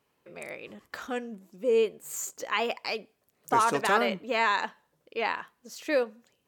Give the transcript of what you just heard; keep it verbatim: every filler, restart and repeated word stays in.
married. Convinced. I, I thought about time. it. Yeah. Yeah. It's true.